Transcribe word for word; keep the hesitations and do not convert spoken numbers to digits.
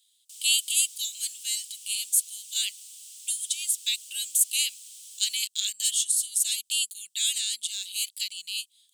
કેકે Commonwealth games કૌભાંડ, two G spectrum scam અને આદર્શ સોસાયટી ગોટાળા જાહેર કરીને